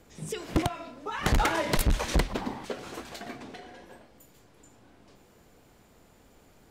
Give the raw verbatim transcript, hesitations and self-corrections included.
Seu babaca! Ai!